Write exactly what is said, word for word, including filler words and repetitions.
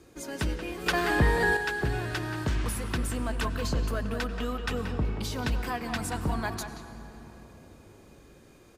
Usiku mzima tuokeshe tu dudu, ishoni kali mwenzako na